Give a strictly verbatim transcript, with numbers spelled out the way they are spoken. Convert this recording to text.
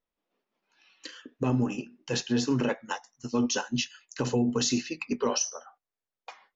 Va morir després d'un regnat de dotze anys que fou pacífic i pròsper.